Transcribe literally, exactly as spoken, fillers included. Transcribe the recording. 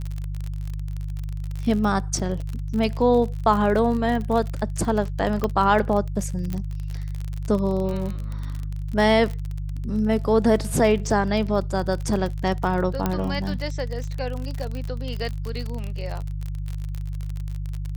हिमाचल। मेरे को पहाड़ों में बहुत अच्छा लगता है, मेरे को पहाड़ बहुत पसंद है। तो हम्म। मैं मेरे को उधर साइड जाना ही बहुत ज्यादा अच्छा लगता है, पहाड़ों तो तू पहाड़ों मैं में। तुझे सजेस्ट करूंगी, कभी तो भी इगतपुरी घूम के आ।